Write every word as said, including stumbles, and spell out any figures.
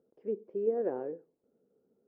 kvitterar